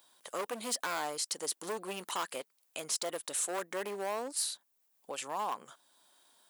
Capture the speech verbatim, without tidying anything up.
To open his eyes to this blue-green pocket instead of to four dirty walls was wrong.